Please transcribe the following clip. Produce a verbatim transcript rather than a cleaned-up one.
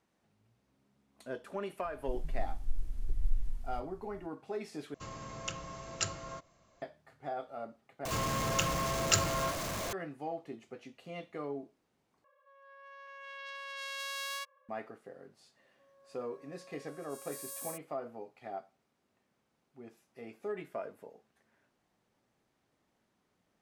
a twenty-five volt cap. Uh, we're going to replace this with capa uh, capacity in voltage, but you can't go microfarads. So in this case, I'm going to replace this twenty-five volt cap with a thirty-five volt.